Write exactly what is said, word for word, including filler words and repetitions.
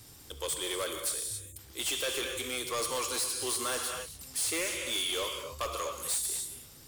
после революции, и читатель имеет возможность узнать все ее подробности.